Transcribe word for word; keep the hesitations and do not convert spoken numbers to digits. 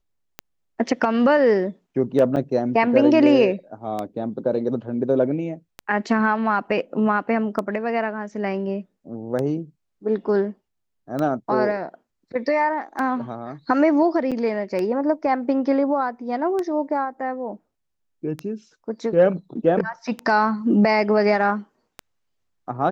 अच्छा, कंबल। क्योंकि अपना कैंप कैंपिंग के करेंगे। लिए। हाँ, कैंप करेंगे तो ठंडी तो लगनी है। अच्छा हाँ, वहाँ पे वहाँ पे हम कपड़े वगैरह कहाँ से लाएंगे। वही। बिल्कुल। है ना तो। और फिर तो यार हाँ, हाँ। हमें वो खरीद लेना चाहिए, मतलब कैंपिंग के लिए वो आती है ना कुछ, वो क्या आता है वो, क्या चीज? कुछ कैंप कैंप। प्लास्टिक का बैग वगैरह। हाँ,